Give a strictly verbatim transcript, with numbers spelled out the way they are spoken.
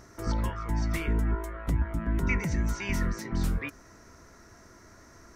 Scotland's field. Deniz'in season seems to be